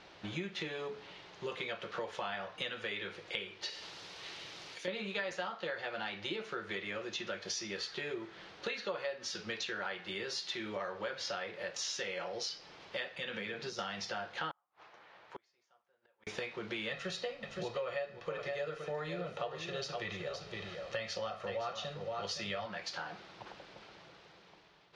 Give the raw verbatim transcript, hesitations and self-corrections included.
YouTube, looking up the profile Innovative eight. If any of you guys out there have an idea for a video that you'd like to see us do, please go ahead and submit your ideas to our website at sales at innovative designs dot com. If we see something that we think would be interesting, we'll go ahead and put it together for you and publish it as a video. Thanks a lot for watching. We'll see you all next time.